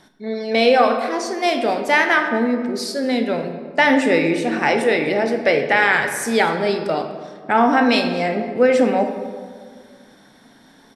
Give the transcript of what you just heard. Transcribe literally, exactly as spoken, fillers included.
嗯，没有，它是那种加拿大红鱼，不是那种淡水鱼，是海水鱼，它是北大西洋的一个。然后它每年为什么